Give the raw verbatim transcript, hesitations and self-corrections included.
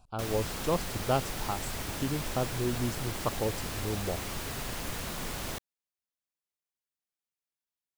I was just to that task, didn't have no reasoning faculty no more.